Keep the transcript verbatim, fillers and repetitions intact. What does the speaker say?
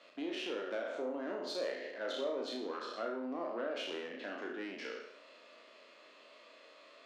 Be assured that for my own sake, as well as yours, I will not rashly encounter danger.